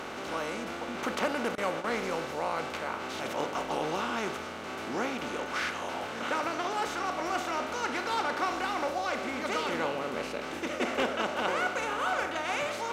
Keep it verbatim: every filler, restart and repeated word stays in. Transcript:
play, pretending to be a radio broadcast. A, a, a live radio show. Now, now, now, listen up and listen up good. You gotta come down to Y P T. You don't want to miss it. Happy holidays.